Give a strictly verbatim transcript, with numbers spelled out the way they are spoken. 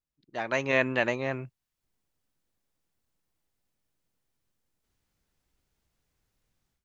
อยากได้เงินอยากได้เงิน